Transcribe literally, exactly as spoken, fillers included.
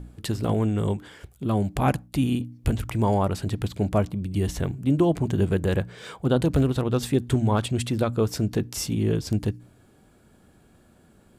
la un, la un party pentru prima oară, să începeți cu un party B D S M, din două puncte de vedere. Odată pentru că s-ar putea să fie too much, nu știți dacă sunteți, sunteți